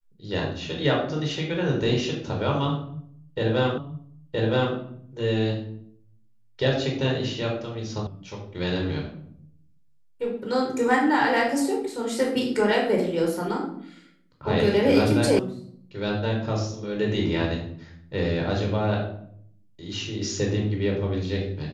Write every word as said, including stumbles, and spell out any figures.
Yani şöyle yaptığın işe göre de değişir tabii ama yani ben yani ben e, gerçekten iş yaptığım insana çok güvenemiyorum. Yok, bunun güvenle alakası yok ki. Sonuçta bir görev veriliyor sana. O Hayır, göreve güvenden ekipçe. güvenden kastım öyle değil yani. E, acaba işi istediğim gibi yapabilecek mi?